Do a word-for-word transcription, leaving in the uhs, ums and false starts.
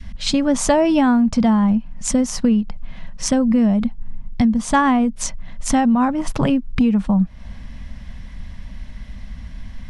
She was so young to die, so sweet, so good, and besides, so marvelously beautiful.